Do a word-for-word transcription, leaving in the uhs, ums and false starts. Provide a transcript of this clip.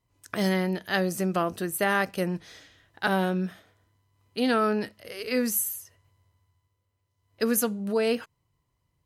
and I was involved with Zach, and, um, you know, it was, it was a way